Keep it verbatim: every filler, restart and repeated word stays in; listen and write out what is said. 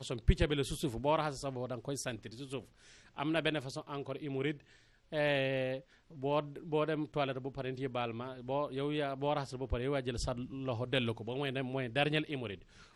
façon picc bi la su suuf boo raxas sa bopp da nga koy sentir su suuf am na benn façon encore hémorroïde boo boo dem toilette bu pare yi baal ma boo yow yaa boo raxas ba pare yow yaa jël sa loxo dellu ko ba mooy mooy dernier hémorroïde